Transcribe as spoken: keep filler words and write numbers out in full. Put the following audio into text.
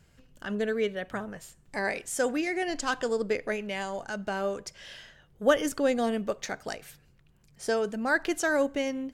I'm going to read it, I promise. All right, so we are going to talk a little bit right now about what is going on in book truck life. So the markets are open.